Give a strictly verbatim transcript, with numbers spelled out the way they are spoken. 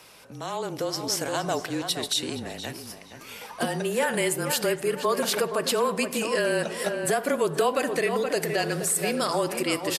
Malom dozom srama, uključujući i mene. A, ni ja ne znam što je peer podrška, pa će ovo biti a, zapravo dobar trenutak da nam svima otkrijete